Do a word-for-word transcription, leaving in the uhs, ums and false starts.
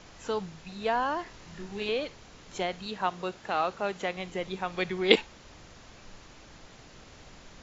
So biar duit jadi hamba kau, kau jangan jadi hamba duit.